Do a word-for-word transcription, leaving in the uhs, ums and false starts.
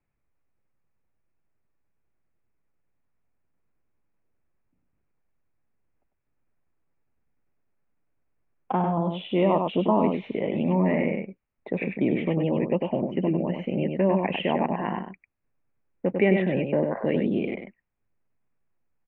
呃，需要知道一些，因为就是比如说你有一个统计的模型，你最后还是要把它就变成一个可以